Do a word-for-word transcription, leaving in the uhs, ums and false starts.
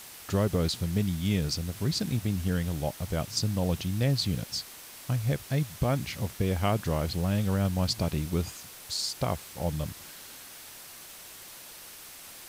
Drobos for many years and have recently been hearing a lot about Synology N A S units. I have a bunch of bare hard drives laying around my study with stuff on them.